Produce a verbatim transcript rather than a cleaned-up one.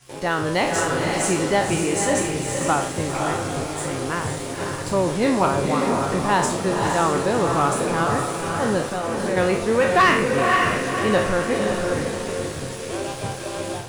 Down the next line, to see the deputy assistant about things like the same matter. Told him what I wanted and passed a fifty dollar bill across the counter, and the fellow clearly threw it back again in a perfect mood.